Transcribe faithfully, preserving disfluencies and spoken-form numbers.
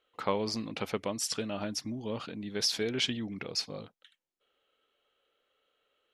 Burghausen unter Verbandstrainer Heinz Murach in die westfälische Jugendauswahl.